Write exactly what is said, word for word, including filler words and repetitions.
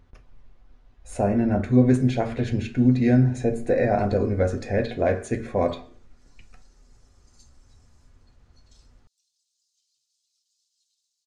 Seine naturwissenschaftlichen Studien setzte er an der Universität Leipzig fort.